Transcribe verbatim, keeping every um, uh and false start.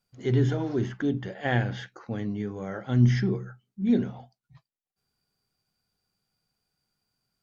It is always good to ask when you are unsure, you know.